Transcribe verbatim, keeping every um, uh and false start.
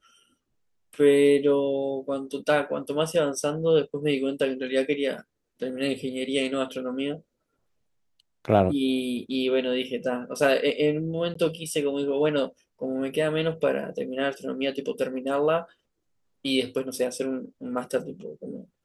Pero cuanto, ta, cuanto más iba avanzando, después me di cuenta que en realidad quería terminar ingeniería y no astronomía. Claro. Y, y bueno, dije, ta, o sea, e- en un momento quise, como digo, bueno, como me queda menos para terminar astronomía, tipo terminarla y después, no sé, hacer un, un máster tipo como